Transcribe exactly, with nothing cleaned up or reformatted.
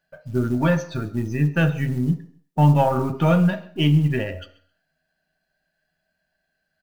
de l'ouest des États-Unis pendant l'automne et l'hiver.